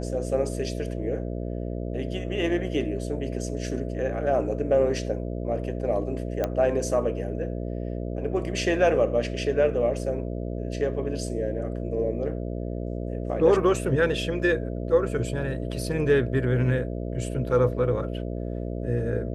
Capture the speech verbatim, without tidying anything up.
Mesela sana seçtirtmiyor. E, bir eve bir geliyorsun, bir kısmı çürük. E, anladım, ben o işten marketten aldım, fiyatla aynı hesaba geldi. Hani bu gibi şeyler var. Başka şeyler de var. Sen şey yapabilirsin yani, aklında olanları e, paylaş. Doğru dostum. Yani şimdi doğru söylüyorsun. Yani ikisinin de birbirine üstün tarafları var. Ee,